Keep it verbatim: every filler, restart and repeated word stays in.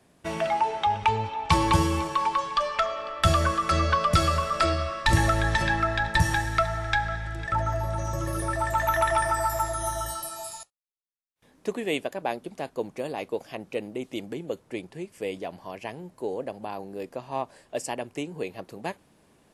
Thưa quý vị và các bạn, chúng ta cùng trở lại cuộc hành trình đi tìm bí mật truyền thuyết về dòng họ rắn của đồng bào người Cơ Ho ở xã Đông Tiến, huyện Hàm Thuận Bắc.